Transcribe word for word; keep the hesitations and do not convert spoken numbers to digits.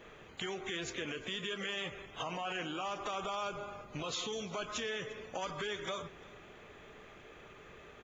क्योंकि इसके नतीजे में हमारे लातादाद मासूम बच्चे और बेघर